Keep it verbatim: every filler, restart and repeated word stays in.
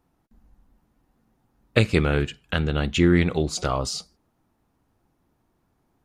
Ekemode and the Nigerian All Stars.